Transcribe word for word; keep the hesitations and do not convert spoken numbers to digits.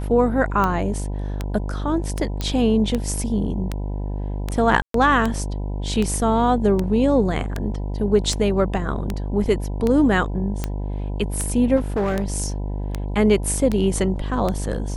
before her eyes a constant change of scene, till at last she saw the real land to which they were bound, with its blue mountains, its cedar forests, and its cities and palaces.